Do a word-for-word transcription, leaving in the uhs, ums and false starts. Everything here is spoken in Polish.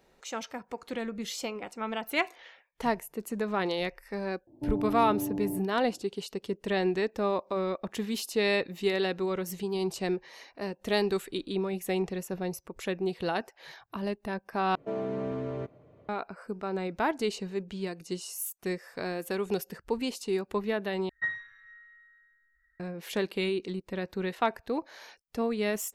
książkach, po które lubisz sięgać. Mam rację? Tak, zdecydowanie. Jak e, próbowałam sobie znaleźć jakieś takie trendy, to e, oczywiście wiele było rozwinięciem e, trendów i, i moich zainteresowań z poprzednich lat, ale taka a, chyba najbardziej się wybija gdzieś z tych, e, zarówno z tych powieści i opowiadań e, wszelkiej literatury faktu, to jest